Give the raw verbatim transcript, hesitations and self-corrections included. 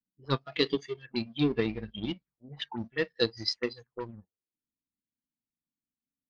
És el paquet ofimàtic lliure i gratuït més complet que existeix actualment.